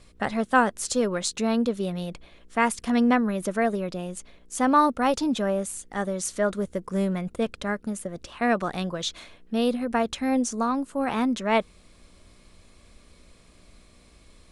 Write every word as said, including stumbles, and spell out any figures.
But her thoughts, too, were straying to Viamede, fast-coming memories of earlier days, some all bright and joyous, others filled with the gloom and thick darkness of a terrible anguish, made her by turns long for and dread